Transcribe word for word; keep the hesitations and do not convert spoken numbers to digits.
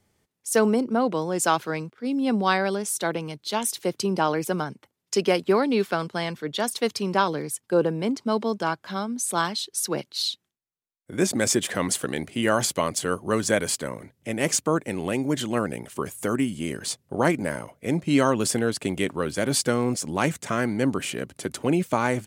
So Mint Mobile is offering premium wireless starting at just fifteen dollars a month. To get your new phone plan for just fifteen dollars, go to mintmobile.com slash switch. This message comes from N P R sponsor Rosetta Stone, an expert in language learning for thirty years. Right now, N P R listeners can get Rosetta Stone's lifetime membership to twenty-five